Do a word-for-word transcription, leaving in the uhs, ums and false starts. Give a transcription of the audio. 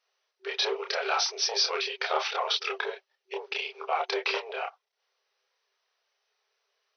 Bitte unterlassen Sie solche Kraftausdrücke in Gegenwart der Kinder.